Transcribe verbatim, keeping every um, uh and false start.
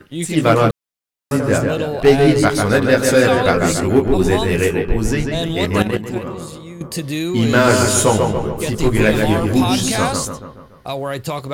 Il va payé par son adversaire et par des groupes aux intérêts opposés et monnaie courante. Images sombres, typographie rouge sang.